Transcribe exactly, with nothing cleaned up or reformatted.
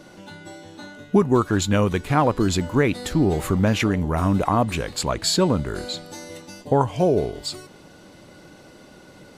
Woodworkers know the caliper is a great tool for measuring round objects like cylinders or holes.